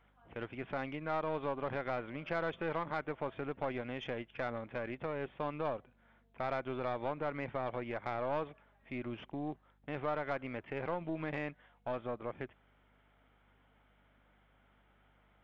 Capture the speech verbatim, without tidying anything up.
ترافیک سنگین در آزاد راه قزوین کرج تهران حد فاصله پایانه شهید کلانتری تا استاندارد. تردد روان در محورهای هراز، فیروزکوه، محور قدیم تهران بومهن، آزاد راه